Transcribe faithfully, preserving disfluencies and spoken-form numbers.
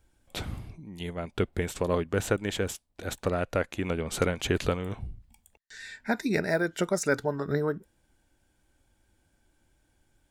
nyilván több pénzt valahogy beszedni, és ezt, ezt találták ki nagyon szerencsétlenül. Hát igen, erre csak azt lehet mondani, hogy